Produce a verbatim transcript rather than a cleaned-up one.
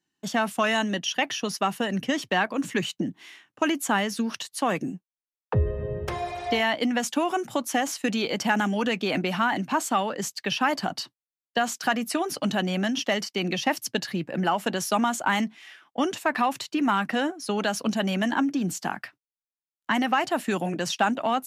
Verbrecher feuern mit Schreckschusswaffe in Kirchberg und flüchten. Polizei sucht Zeugen. Der Investorenprozess für die Eterna Mode GmbH in Passau ist gescheitert. Das Traditionsunternehmen stellt den Geschäftsbetrieb im Laufe des Sommers ein und verkauft die Marke, so das Unternehmen am Dienstag. Eine Weiterführung des Standorts